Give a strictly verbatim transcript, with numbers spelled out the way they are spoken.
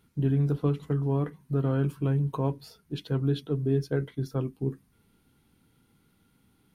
During the First World War, the Royal Flying Corps established a base at Risalpur.